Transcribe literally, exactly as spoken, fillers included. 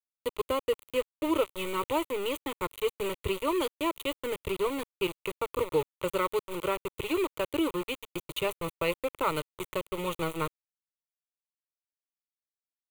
депутаты всех уровней на базе местных общественных приемных и общественных приемных сельских округов. Разработан график приемов, который вы видите сейчас на своих экранах, и с которым можно ознакомиться.